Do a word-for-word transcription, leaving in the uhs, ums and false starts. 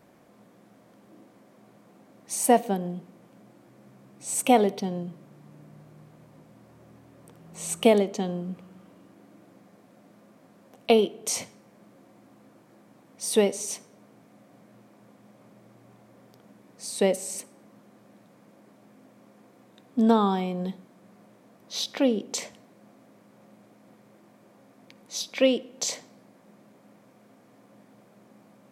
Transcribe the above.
Seven. Skeleton, skeleton. Eight. Swiss, Swiss. Nine. Street, street.